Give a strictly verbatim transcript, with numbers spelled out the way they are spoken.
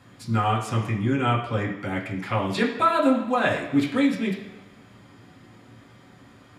It's not something you and I played back in college. And by the way, which brings me